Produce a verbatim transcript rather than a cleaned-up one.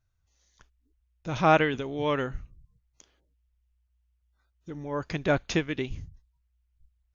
The hotter the water, the more conductivity.